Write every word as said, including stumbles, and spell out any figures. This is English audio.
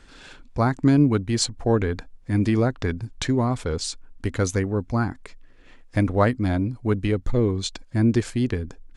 Black men would be supported and elected to office because they were black, and white men would be opposed and defeated